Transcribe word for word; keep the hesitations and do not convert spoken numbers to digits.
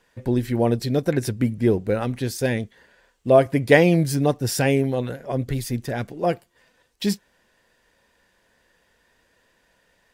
if you wanted to. Not that it's a big deal, but I'm just saying, like, the games are not the same on on P C to Apple. Like, just